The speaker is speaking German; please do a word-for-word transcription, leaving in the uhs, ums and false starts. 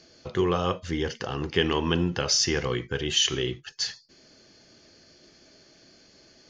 Cordula wird angenommen, dass sie räuberisch lebt.